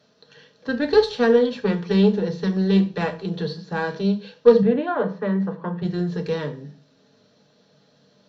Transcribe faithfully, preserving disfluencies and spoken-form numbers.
The biggest challenge when playing to assimilate back into society was building up a sense of confidence again.